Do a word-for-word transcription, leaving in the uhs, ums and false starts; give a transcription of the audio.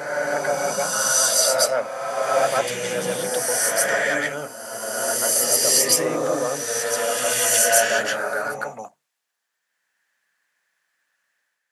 Sabe? Quatro dias é muito bom quando você tá viajando. Às vezes talvez você voando, você vai fazer uma diversidade de lugar, fica bom.